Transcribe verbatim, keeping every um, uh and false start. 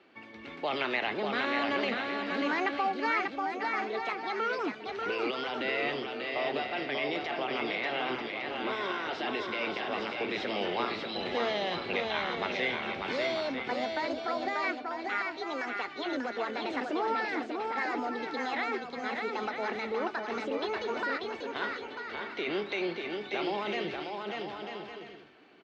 Warna merahnya warna mana, mana nih? Gimana Pak Uga? Ambil catnya belum? Belum lah Den. Pak Uga kan pengennya cat warna merah. Masa disediain cat warna putih semua? Nggak amat sih. Eh, bukannya pelit Pak Uga. Tapi memang catnya dibuat warna dasar semua. Kalau mau dibikin merah, harus ditambah warna dulu pakai mesin tinting Pak. Hah? Tinting? Tinting? Gak mau Den.